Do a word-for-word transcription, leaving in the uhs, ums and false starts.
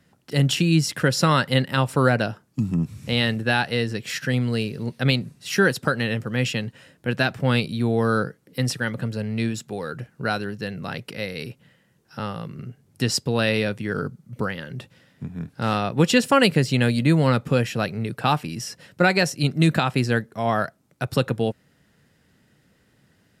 and cheese croissant in Alpharetta. Mm-hmm. And that is extremely, I mean, sure, it's pertinent information, but at that point, your Instagram becomes a news board rather than like a um, display of your brand. Mm-hmm. Uh, which is funny because, you know, you do want to push like new coffees, but I guess new coffees are, are applicable.